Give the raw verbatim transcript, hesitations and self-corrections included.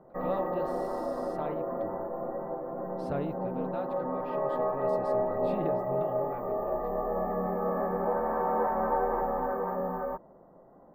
Cláudia Saito. Saito, é verdade que a paixão só dura sessenta dias? Não, não é verdade.